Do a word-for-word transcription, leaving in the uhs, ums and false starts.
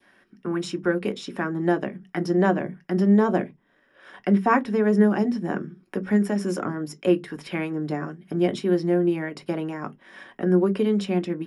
And when she broke it, she found another, and another, and another. In fact, there was no end to them. The princess's arms ached with tearing them down, and yet she was no nearer to getting out, and the wicked enchanter